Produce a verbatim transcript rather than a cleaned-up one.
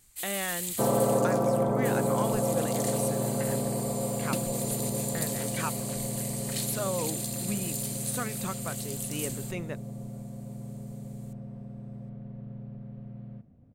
And I was really, I'm always really interested in capital and, and capital. So we started to talk about J C, and the thing that